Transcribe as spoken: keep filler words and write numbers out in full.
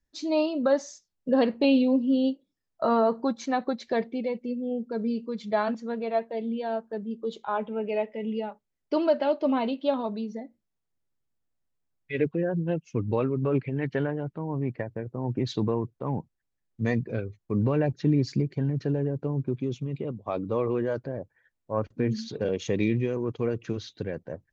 कुछ नहीं, बस घर पे यूं ही अ, कुछ ना कुछ करती रहती हूँ। कभी कुछ डांस वगैरह कर लिया, कभी कुछ आर्ट वगैरह कर लिया। तुम बताओ, तुम्हारी क्या हॉबीज है? मेरे को यार, मैं फुटबॉल वुटबॉल खेलने चला जाता हूँ। अभी क्या करता हूँ कि सुबह उठता हूँ। मैं अ, फुटबॉल एक्चुअली इसलिए खेलने चला जाता हूँ क्योंकि उसमें क्या भाग दौड़ हो जाता है। और फिर हम्म। स- अ, शरीर जो है वो थोड़ा चुस्त रहता है।